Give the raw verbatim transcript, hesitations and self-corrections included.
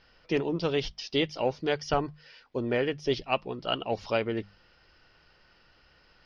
den Unterricht stets aufmerksam und meldet sich ab und an auch freiwillig.